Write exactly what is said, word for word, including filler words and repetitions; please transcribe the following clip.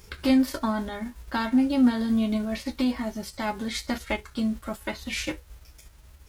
Friedkin's honor, Carnegie Mellon University has established the Friedkin Professorship.